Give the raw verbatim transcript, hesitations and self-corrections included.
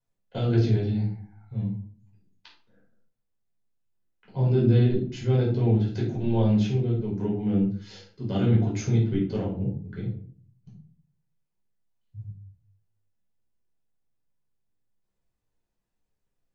아, 그지, 그지. 어. 어, 근데 내 주변에 또 재택근무하는 친구들도 물어보면 또 나름의 고충이 또 있더라고, 그게.